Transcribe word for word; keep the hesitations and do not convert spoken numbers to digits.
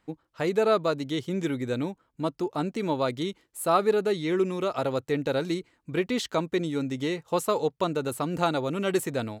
ಹೈದರಾಬಾದಿಗೆ ಹಿಂದಿರುಗಿದನು ಮತ್ತು ಅಂತಿಮವಾಗಿ ಸಾವಿರದ ಏಳುನೂರ ಅರವತ್ತೆಂಟರಲ್ಲಿ ಬ್ರಿಟಿಷ್ ಕಂಪನಿಯೊಂದಿಗೆ ಹೊಸ ಒಪ್ಪಂದದ ಸಂಧಾನವನ್ನು ನಡೆಸಿದನು.